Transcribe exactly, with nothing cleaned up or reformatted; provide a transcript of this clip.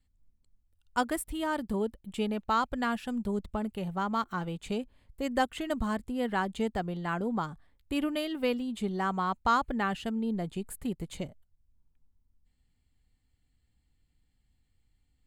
અગસ્થીયાર ધોધ, જેને પાપનાશમ ધોધ પણ કહેવામાં આવે છે, તે દક્ષિણ ભારતીય રાજ્ય તમિલનાડુમાં તિરુનેલવેલી જિલ્લામાં પાપનાશમની નજીક સ્થિત છે.